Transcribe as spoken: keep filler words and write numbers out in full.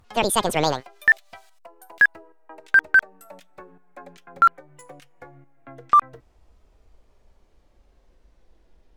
thirty seconds remaining.